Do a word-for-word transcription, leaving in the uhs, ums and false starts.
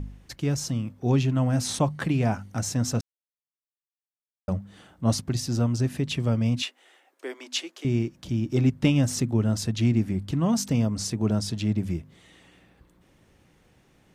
que assim, hoje não é só criar a sensação, nós precisamos efetivamente permitir que, que ele tenha segurança de ir e vir, que nós tenhamos segurança de ir e vir.